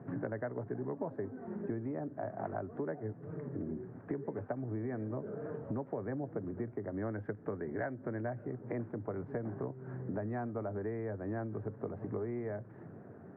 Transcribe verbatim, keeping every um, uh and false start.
se le cargo a este tipo de cosas. Y hoy día, a, a la altura que el tiempo que estamos viviendo, no podemos permitir que camiones, ¿cierto?, de gran tonelaje entren por el centro, dañando las veredas, dañando, ¿cierto?, la ciclovía.